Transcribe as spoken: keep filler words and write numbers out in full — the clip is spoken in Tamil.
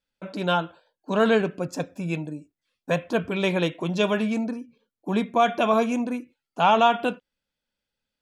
மாற்றினால் குரல் எழுப்ப சக்தியின்றி, பெற்ற பிள்ளைகளை கொஞ்ச வழியின்றி, குளிப்பாட்ட வகையின்றி, தாளாட்ட